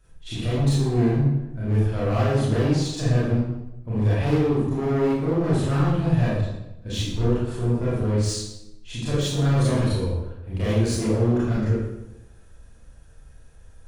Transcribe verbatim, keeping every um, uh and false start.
She came to the room, and with her eyes raised to heaven, and with a halo of glory almost round her head, as she brought forth her voice, she touched the mousometer and gave us the old hundred